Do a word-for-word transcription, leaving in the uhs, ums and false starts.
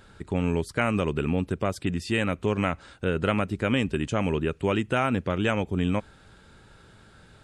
Con lo scandalo del Monte Paschi di Siena torna eh, drammaticamente, diciamolo, di attualità. Ne parliamo con il nostro